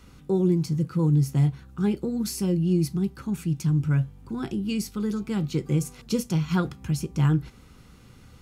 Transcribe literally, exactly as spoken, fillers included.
all into the corners there. I also use my coffee tamperer, quite a useful little gadget this, just to help press it down.